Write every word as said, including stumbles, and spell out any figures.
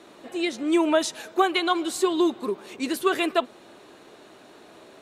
Garantias nenhumas quando em nome do seu lucro e da sua rentabilidade